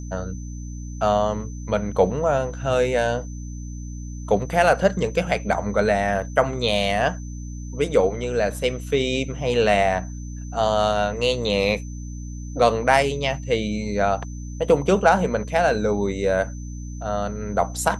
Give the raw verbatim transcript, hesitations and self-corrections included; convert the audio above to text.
Ờ, ờ, mình cũng ờ, hơi ờ, cũng khá là thích những cái hoạt động gọi là trong nhà á, ví dụ như là xem phim hay là ờ, nghe nhạc. Gần đây nha thì ờ, nói chung trước đó thì mình khá là lười ờ, ờ, đọc sách